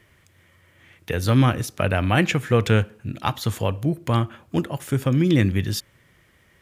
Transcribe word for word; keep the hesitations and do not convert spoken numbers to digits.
Der Sommer ist bei der Mein Schiff Flotte ab sofort buchbar und auch für Familien wird es